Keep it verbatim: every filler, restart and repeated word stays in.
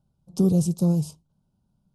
Facturas y todo eso.